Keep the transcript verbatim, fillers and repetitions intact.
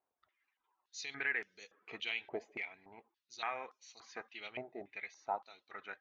Sembrerebbe che già in questi anni Zhao fosse attivamente interessata al progetto